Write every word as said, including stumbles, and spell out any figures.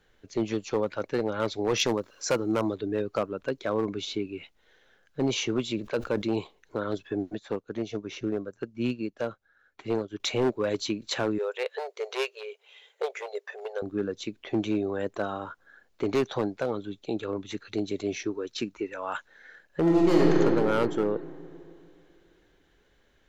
진주 좋았다 때가 항상 오셔와 사다 남아도 매우 갑라다 겨울은 부시게 아니 시부지 딱까지 항상 미소 그린 시부 시우에 맞다 디기다 되는 아주 챙고야지 차요래 안된데기 엔준이 표면한 거라 직 튼지 용했다 된데 톤 땅 아주 겨울은 부시 그린 제된 쉬고 직들이와 아니 이제는 아주